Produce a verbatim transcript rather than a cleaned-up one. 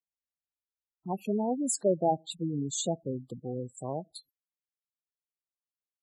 I can always go back to being a shepherd, the boy thought.